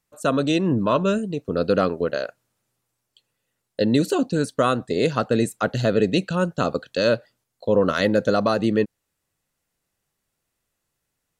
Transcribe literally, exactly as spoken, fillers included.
සමගින් මම නිපුණ Dodangoda. New south Wales ප්‍රාන්තයේ හතළිස් අට හැවිරිදි කාන්තාවකට කොරෝනා එන්නත ලබා දීමෙන්